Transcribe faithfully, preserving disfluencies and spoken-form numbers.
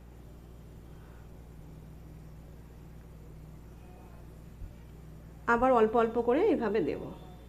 আবার অল্প অল্প করে এইভাবে দেব।